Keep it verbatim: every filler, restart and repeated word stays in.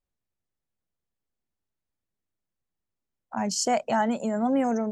Ayşe, yani inanamıyorum.